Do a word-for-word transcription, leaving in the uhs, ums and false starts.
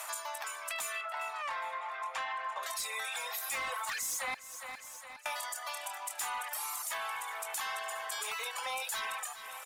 Or do you feel the same? Will it make you